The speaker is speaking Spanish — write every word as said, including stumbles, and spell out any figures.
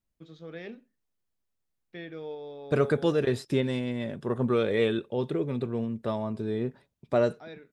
mucho sobre él, Pero ¿qué pero poderes tiene, por ejemplo, el otro que no te he preguntado antes de él? Para, a ver,